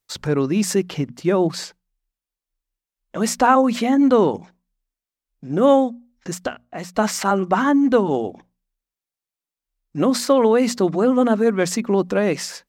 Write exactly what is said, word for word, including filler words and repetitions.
pero dice que Dios no está oyendo, no está, está salvando. No solo esto, vuelvan a ver versículo tres.